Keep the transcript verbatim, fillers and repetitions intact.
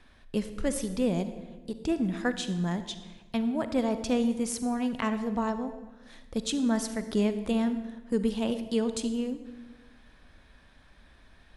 If Pussy did, it didn't hurt you much. And what did I tell you this morning out of the Bible? That you must forgive them who behave ill to you?